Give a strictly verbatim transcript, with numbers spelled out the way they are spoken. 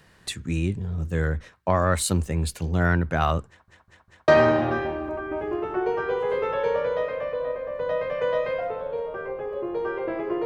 to read. You know, there are some things to learn about.